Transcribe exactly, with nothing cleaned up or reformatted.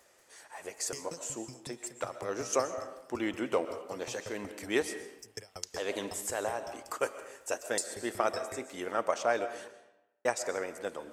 Avec ce morceau, tu sais, tu t'en prends juste un pour les deux, donc on a chacun une cuisse avec une petite salade, puis écoute, ça te fait un souper fantastique, puis il est vraiment pas cher, là, quatre quatre-vingt-dix-neuf, donc